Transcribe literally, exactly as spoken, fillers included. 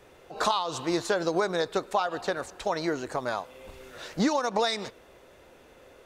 Cosby instead of the women that took five or ten or twenty years to come out. You want to blame